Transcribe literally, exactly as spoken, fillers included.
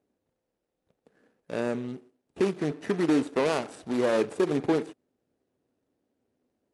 Um, key contributors for us, we had seven point